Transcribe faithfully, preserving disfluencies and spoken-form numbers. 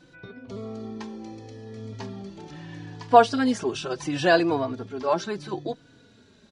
Poštovani slušaoci, želimo vam dobrodošlicu u